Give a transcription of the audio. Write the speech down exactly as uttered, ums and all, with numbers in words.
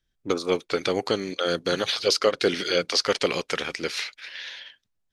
بالظبط، انت ممكن بنفس تذكرة ال- تذكرة القطر هتلف.